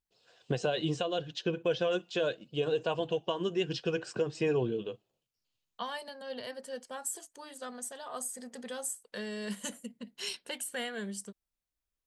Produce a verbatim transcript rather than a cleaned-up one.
Mesela insanlar hıçkırık başardıkça yanı etrafına toplandı diye hıçkırık kıskanıp sinir oluyordu. Aynen öyle. Evet, evet. Ben sırf bu yüzden mesela Astrid'i biraz e, pek sevmemiştim.